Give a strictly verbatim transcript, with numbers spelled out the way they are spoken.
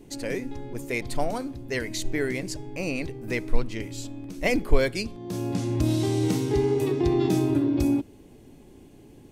too, with their time, their experience and their produce. And quirky.